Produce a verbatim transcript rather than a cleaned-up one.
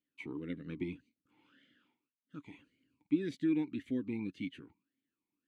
or whatever it may be. Okay. Be the student before being the teacher.